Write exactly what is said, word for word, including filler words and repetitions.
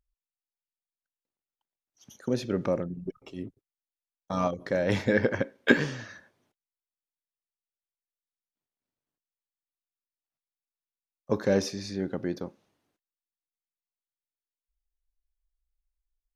Come si preparano i gnocchi? Ah, ok. Ok, sì, sì, sì, ho capito.